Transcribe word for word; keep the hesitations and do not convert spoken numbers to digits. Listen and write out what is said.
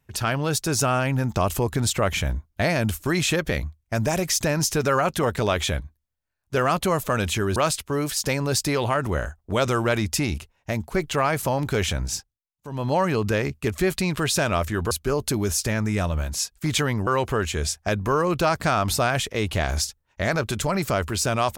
Timeless design and thoughtful construction, and free shipping, and that extends to their outdoor collection. Their outdoor furniture is rust-proof stainless steel hardware, weather-ready teak, and quick-dry foam cushions. For Memorial Day, get fifteen percent off your Burrow built to withstand the elements, featuring Burrow purchase at burrow dot com slash acast, and up to twenty-five percent off